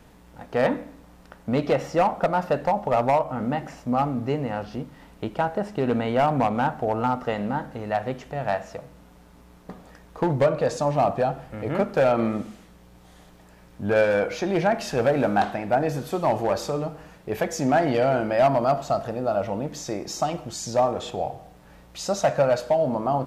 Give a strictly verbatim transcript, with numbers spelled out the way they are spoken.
OK? Mes questions, comment fait-on pour avoir un maximum d'énergie et quand est-ce que le meilleur moment pour l'entraînement et la récupération? Cool, bonne question, Jean-Pierre. Mm-hmm. Écoute, euh, le, chez les gens qui se réveillent le matin, dans les études, on voit ça, là, effectivement, il y a un meilleur moment pour s'entraîner dans la journée, puis c'est cinq ou six heures le soir. Puis ça, ça correspond au moment où